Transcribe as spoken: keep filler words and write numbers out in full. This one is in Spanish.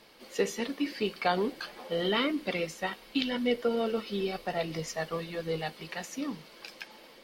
Se certifican la empresa y la metodología para el desarrollo de la aplicación.